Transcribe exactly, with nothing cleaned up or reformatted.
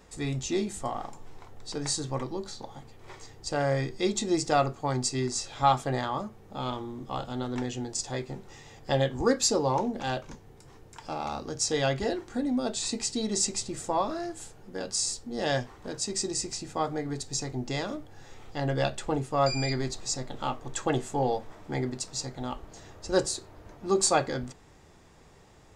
V G file. So this is what it looks like. So each of these data points is half an hour. Um, I, I know the measurement's taken, and it rips along at, uh, let's see, I get pretty much sixty to sixty-five, about, yeah, about sixty to sixty-five megabits per second down, and about twenty-five megabits per second up, or twenty-four megabits per second up. So that's, looks like a